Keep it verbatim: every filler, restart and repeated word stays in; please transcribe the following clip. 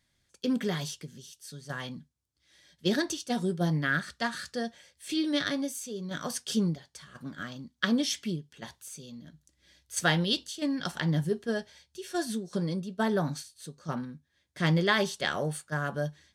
im Gleichgewicht zu sein. Während ich darüber nachdachte, fiel mir eine Szene aus Kindertagen ein, eine Spielplatzszene. Zwei Mädchen auf einer Wippe, die versuchen, in die Balance zu kommen. Keine leichte Aufgabe,